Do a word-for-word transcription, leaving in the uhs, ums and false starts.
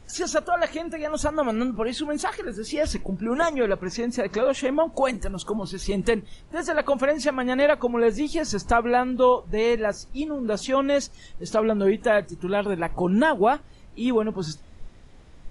Gracias a toda la gente que ya nos anda mandando por ahí su mensaje. Les decía, se cumplió un año de la presidencia de Claudia Sheinbaum. Cuéntenos cómo se sienten. Desde la conferencia mañanera, como les dije, se está hablando de las inundaciones. Está hablando ahorita el titular de la Conagua. Y bueno, pues